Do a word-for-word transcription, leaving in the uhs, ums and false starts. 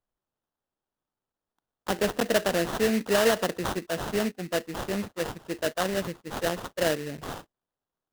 Aquesta preparació inclou la participació en competicions classificatòries oficials prèvies.